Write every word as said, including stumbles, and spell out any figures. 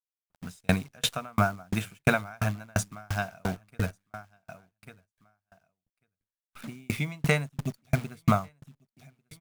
بس يعني قشطة، أنا ما ما عنديش مشكلة معاها إن أنا أسمعها أو كده، أسمعها أو كده. في في مين تاني أنت كنت بتحب تسمعه؟